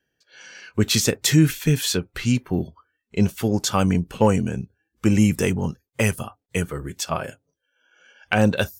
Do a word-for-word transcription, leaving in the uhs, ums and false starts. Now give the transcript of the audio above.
which is that two-fifths of people in full-time employment believe they won't ever, ever retire. And a